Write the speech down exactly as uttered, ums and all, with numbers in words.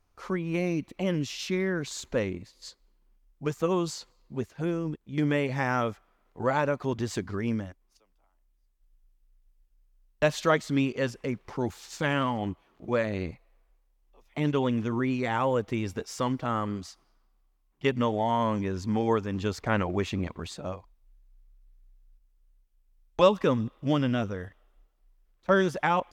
create and share space with those with whom you may have radical disagreement. That strikes me as a profound way of handling the realities that sometimes getting along is more than just kind of wishing it were so. Welcome one another. Turns out